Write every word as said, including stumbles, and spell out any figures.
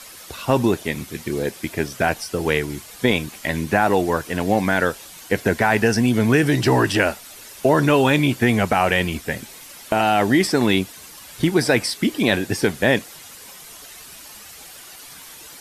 publican to do it because that's the way we think, and that'll work. And it won't matter if the guy doesn't even live in Georgia or know anything about anything. Uh, recently, he was like speaking at this event.